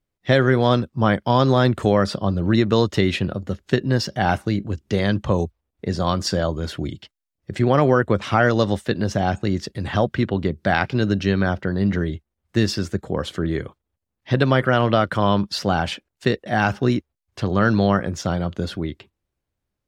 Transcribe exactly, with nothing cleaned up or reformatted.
Hey everyone, my online course on the rehabilitation of the fitness athlete with Dan Pope is on sale this week. If you want to work with higher level fitness athletes and help people get back into the gym after an injury, this is the course for you. Head to mike reinold dot com slash fit athlete to learn more and sign up this week.